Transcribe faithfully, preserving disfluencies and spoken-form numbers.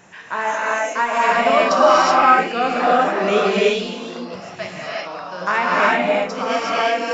I, I have no choice because of the I have no choice